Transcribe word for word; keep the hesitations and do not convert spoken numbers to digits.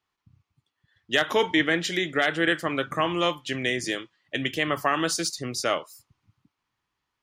Jakob eventually graduated from the Krumlov Gymnasium and became a pharmacist himself.